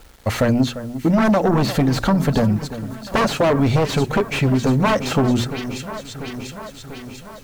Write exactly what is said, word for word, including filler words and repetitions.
Our friends, we might not always feel as confident. That's why we're here to equip you with the right tools